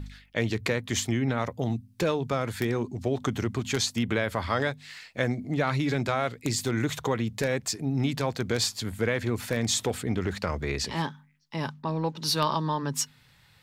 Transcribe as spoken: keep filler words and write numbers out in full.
En je kijkt dus nu naar ontelbaar veel wolkendruppeltjes die blijven hangen. En ja, hier en daar is de luchtkwaliteit niet al te best. Vrij veel fijn stof in de lucht aanwezig. Ja, ja, maar we lopen dus wel allemaal met